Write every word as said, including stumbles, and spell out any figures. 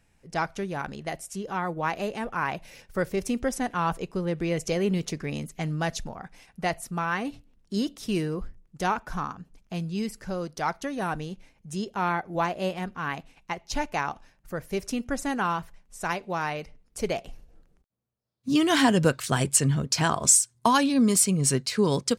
Doctor Yami, that's D R Y A M I, for fifteen percent off Equilibria's daily Nutri-Greens and much more. That's my E Q dot com and use code Doctor Yami, D R Y A M I, at checkout for fifteen percent off site-wide today. You know how to book flights and hotels. All you're missing is a tool to